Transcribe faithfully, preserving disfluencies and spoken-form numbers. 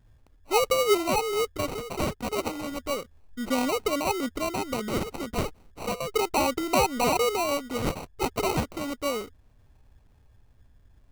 હવે તો યુવાનની પ્રથમ રાત્રે રહ્યો હતો. જાણે તેના મિત્રના બદલ થતા સમગ્ર પાર્ટીના દારૂનો ઉદ્યોગ પકડી રાખ્યો હતો.